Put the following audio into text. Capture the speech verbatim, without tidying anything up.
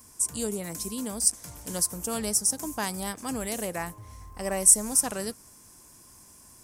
y Oriana Chirinos. En los controles nos acompaña Manuel Herrera. Agradecemos a Radio